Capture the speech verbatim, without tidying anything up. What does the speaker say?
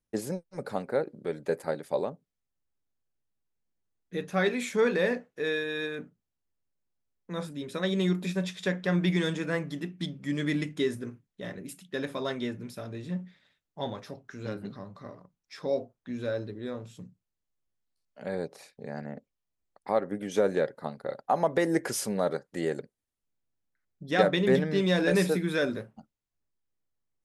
İzin mi kanka böyle detaylı falan? Detaylı şöyle e, nasıl diyeyim sana, yine yurt dışına çıkacakken bir gün önceden gidip bir günübirlik gezdim. Yani İstiklal'e falan gezdim sadece. Ama çok Hı güzeldi hı. kanka. Çok güzeldi, biliyor musun? Evet yani harbi güzel yer kanka. Ama belli kısımları diyelim. Ya Ya benim gittiğim benim yerlerin hepsi mesela güzeldi.